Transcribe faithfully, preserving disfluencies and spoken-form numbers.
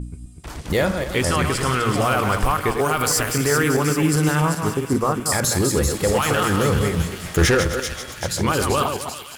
Yeah. It's not like it's coming in a lot out of my pocket. Or have a secondary one of these in the house for fifty bucks. Absolutely. Get one for every room. For sure. Absolutely. Might as well.